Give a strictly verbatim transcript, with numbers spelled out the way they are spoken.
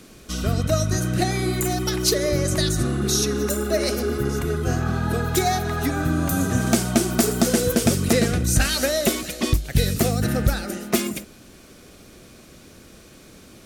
Although this pain in my chest, I still wish you the best. If I forget you, okay, I'm sorry. I can't afford a Ferrari.